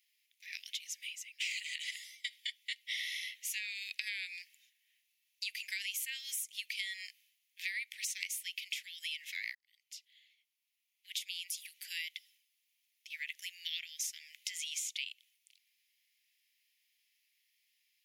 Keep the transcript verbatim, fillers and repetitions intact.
biology is amazing. So, um, you can grow these cells, you can very precisely control the environment, which means you could theoretically model some disease state.